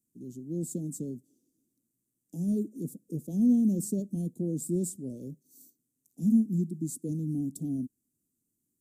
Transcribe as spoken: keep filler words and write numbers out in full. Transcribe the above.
There's a real sense of, I if if I want to set my course this way, I don't need to be spending my time